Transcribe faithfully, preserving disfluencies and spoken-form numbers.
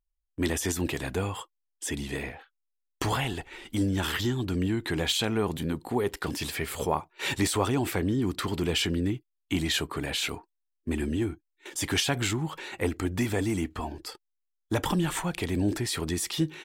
Mais la saison qu'elle adore, c'est l'hiver. Pour elle, il n'y a rien de mieux que la chaleur d'une couette quand il fait froid, les soirées en famille autour de la cheminée et les chocolats chauds. Mais le mieux, c'est que chaque jour, elle peut dévaler les pentes. La première fois qu'elle est montée sur des skis,